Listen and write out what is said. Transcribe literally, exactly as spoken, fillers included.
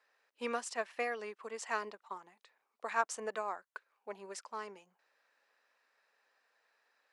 He must have fairly put his hand upon it, perhaps in the dark, when he was climbing.